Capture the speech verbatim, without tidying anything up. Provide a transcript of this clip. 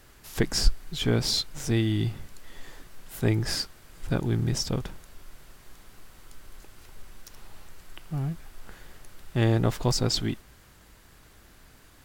fix just the things that we missed out. Alright, and of course as we